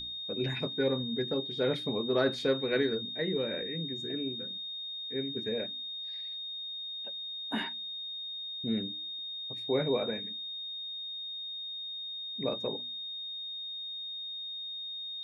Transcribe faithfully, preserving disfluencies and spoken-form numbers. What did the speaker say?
فلاحة بتهرب من بيتها وتشتغل في مزرعة شاب غريب. أيوه انجز، إيه ال... إيه البتاع. مم. أفواه وأرانب. لا طبعا.